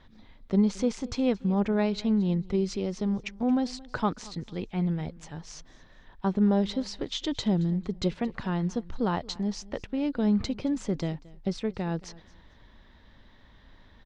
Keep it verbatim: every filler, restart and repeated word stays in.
the necessity of moderating the enthusiasm which almost constantly animates us, are the motives which determine the different kinds of politeness that we are going to consider as regards